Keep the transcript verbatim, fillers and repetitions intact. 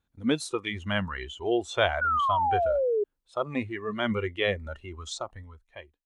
In the midst of these memories, all sad and some bitter, suddenly he remembered again that he was supping with Kate.